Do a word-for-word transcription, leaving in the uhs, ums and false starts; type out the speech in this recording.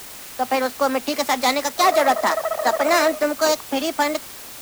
तो फिर उसको मिट्टी के साथ जाने का क्या जरूरत था? सपना, हम तुमको एक फ्री फंड